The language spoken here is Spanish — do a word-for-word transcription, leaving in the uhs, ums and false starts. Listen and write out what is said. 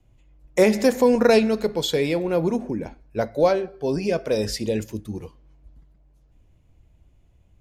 Este fue un reino que poseía una brújula, la cual podía predecir el futuro.